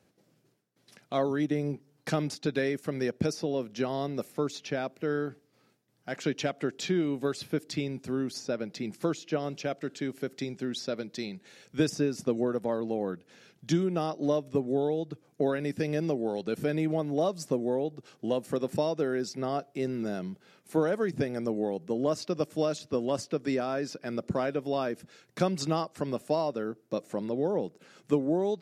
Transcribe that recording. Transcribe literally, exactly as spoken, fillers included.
Our reading comes today from the Epistle of John, the first chapter, actually chapter two, verse fifteen through seventeen. First John chapter two, fifteen through seventeen. This is the word of our Lord. Do not love the world or anything in the world. If anyone loves the world, love for the Father is not in them. For everything in the world, the lust of the flesh, the lust of the eyes, and the pride of life, comes not from the Father, but from the world. The world